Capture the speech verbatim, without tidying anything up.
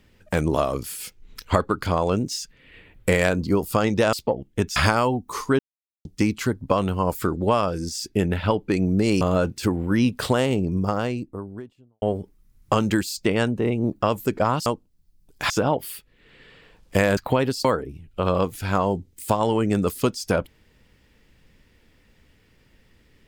and love. HarperCollins, and you'll find out it's how critical Dietrich Bonhoeffer was in helping me uh, to reclaim my original understanding of the gospel itself. And it's quite a story of how following in the footsteps